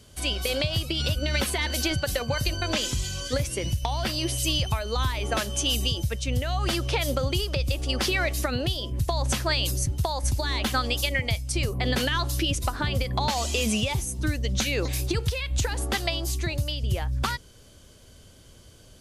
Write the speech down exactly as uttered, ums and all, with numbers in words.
See, they may be ignorant savages, but they're working for me. Listen, all you see are lies on T V, but you know you can believe it if you hear it from me. False claims, false flags on the internet too, and the mouthpiece behind it all is Yes Through the Jew. You can't trust the mainstream media.